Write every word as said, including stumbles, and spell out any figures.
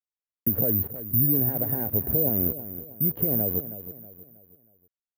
because you didn't have a half a point, you can't over.